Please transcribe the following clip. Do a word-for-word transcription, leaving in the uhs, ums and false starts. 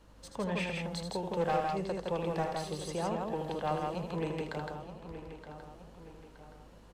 Els coneixements culturals i d'actualitat social, cultural i política.